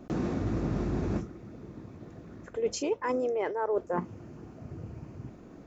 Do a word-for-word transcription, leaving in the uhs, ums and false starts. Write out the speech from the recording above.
включи аниме наруто